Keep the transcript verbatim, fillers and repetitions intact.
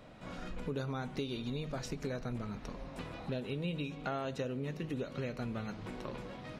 udah mati kayak gini pasti kelihatan banget tuh. Dan ini di uh, jarumnya tuh juga kelihatan banget tuh.